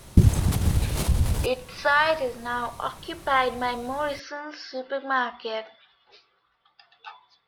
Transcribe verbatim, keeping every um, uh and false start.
Its site is now occupied by Morrisons Supermarket.